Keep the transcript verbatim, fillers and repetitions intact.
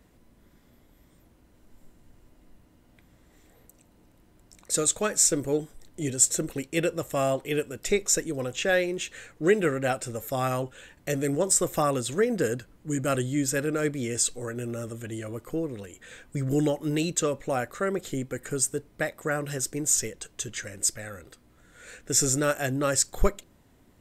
So it's quite simple. You just simply edit the file, edit the text that you want to change, render it out to the file, and then once the file is rendered, we're about to use that in O B S or in another video accordingly. We will not need to apply a chroma key because the background has been set to transparent. This is a nice quick